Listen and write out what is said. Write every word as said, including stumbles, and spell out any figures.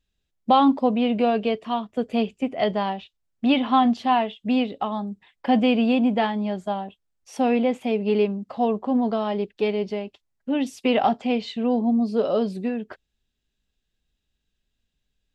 Banko bir gölge tahtı tehdit eder. Bir hançer, bir an kaderi yeniden yazar. Söyle sevgilim, korku mu galip gelecek? Hırs bir ateş ruhumuzu özgür